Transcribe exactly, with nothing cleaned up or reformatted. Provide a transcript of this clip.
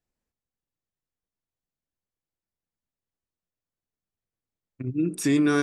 Ujú, sí, no.